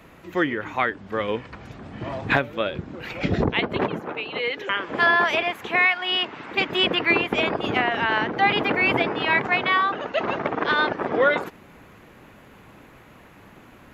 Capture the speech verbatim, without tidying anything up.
for your heart, bro. Have fun. I think he's faded. Hello, it is currently fifty degrees in, uh, uh, thirty degrees in New York right now. Um, Where's